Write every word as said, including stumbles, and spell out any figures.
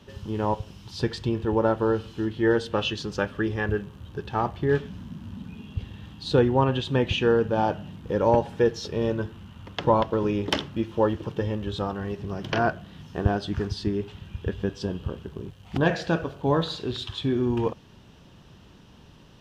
you know, sixteenth or whatever through here, especially since I freehanded the top here. So you want to just make sure that it all fits in properly before you put the hinges on or anything like that, and as you can see, it fits in perfectly. Next step, of course, is to